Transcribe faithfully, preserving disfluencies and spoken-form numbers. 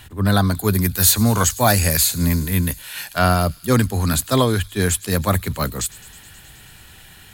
kun elämme kuitenkin tässä murrosvaiheessa, niin, niin ää, Jouni puhui näistä taloyhtiöistä ja parkkipaikoista.